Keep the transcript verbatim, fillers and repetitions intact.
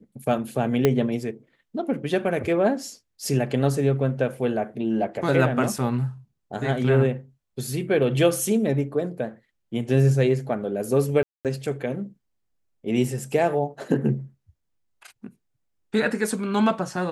fa- familia y ya me dice, no, pero pues ya para qué vas, si la que no se dio cuenta fue la, la Pues la cajera, ¿no? persona. Sí, Ajá, y yo claro. de, pues sí, pero yo sí me di cuenta. Y entonces ahí es cuando las dos verdades chocan y dices, ¿qué hago? Fíjate que eso no me ha pasado.